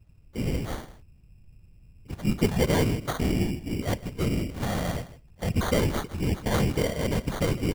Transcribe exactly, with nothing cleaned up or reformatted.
If, if you could head on to the episode, uh, episode Uganda and episode